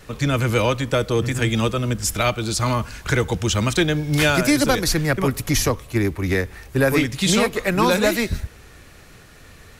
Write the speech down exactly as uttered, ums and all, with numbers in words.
Την αβεβαιότητα, το τι θα γινόταν με τις τράπεζες άμα χρεοκοπούσαμε. Αυτό είναι μια. Γιατί δεν πάμε σε μια πολιτική σοκ, κύριε Υπουργέ? Δηλαδή, πολιτική σοκ, ενώ δηλαδή.